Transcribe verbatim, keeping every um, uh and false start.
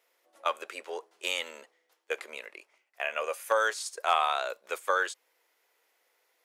of the people in the community. And I know the first, uh, the first